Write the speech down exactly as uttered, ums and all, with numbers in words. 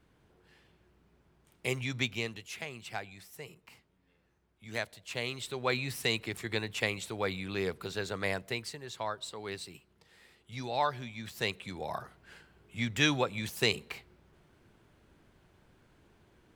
And you begin to change how you think. You have to change the way you think if you're going to change the way you live. Because as a man thinks in his heart, so is he. You are who you think you are. You do what you think.